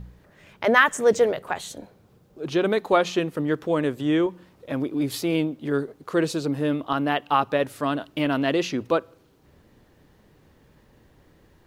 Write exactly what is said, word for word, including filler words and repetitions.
And that's a legitimate question. Legitimate question from your point of view, and we, we've seen your criticism of him on that op-ed front and on that issue. But